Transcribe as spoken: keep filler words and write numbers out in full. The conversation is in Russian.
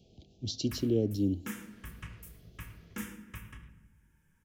Мстители один.